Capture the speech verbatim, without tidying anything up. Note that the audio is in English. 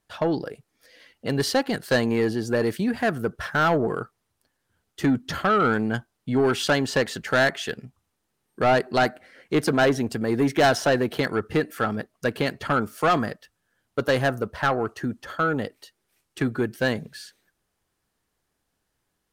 holy. And the second thing is, is that if you have the power to turn your same-sex attraction, right? Like, it's amazing to me. These guys say they can't repent from it. They can't turn from it, but they have the power to turn it to good things.